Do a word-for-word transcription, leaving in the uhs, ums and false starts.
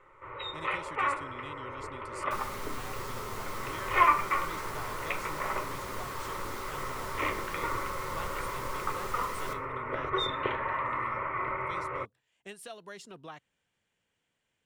And in case you're just tuning in, you're listening to Southern Magazine in celebration of Black